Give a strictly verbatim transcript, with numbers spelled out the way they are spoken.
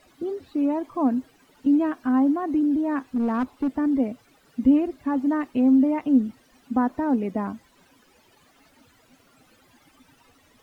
ᱤᱧ ᱥᱮᱭᱟᱨ ᱠᱷᱚᱱ ᱤᱧᱟᱹᱜ ᱟᱭᱢᱟ ᱫᱤᱱ ᱨᱮᱭᱟᱜ ᱞᱟᱵᱷ ᱪᱮᱛᱟᱱ ᱨᱮ ᱰᱷᱮᱨ ᱠᱷᱟᱡᱽᱱᱟ ᱮᱢ ᱨᱮᱭᱟᱜ ᱤᱧ ᱵᱟᱛᱟᱣ ᱞᱮᱫᱟ।